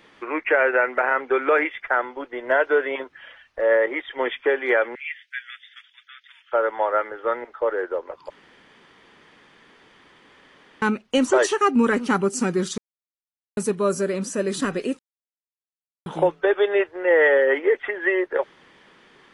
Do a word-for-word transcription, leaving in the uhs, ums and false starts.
رو کردن. به حمدالله هیچ کمبودی نداریم، هیچ مشکلی هم نیست. به لطف خدا تا آخر ماه رمضان این کار ادامه خواهد. امسال چقدر مرکبات صادر شد از بازار امسال شب عید؟ خب ببینید یه چیزی